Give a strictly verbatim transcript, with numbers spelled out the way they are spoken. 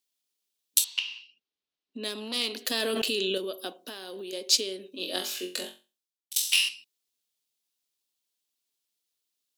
Nam ne en kar okil apar wi achiel e Afrika.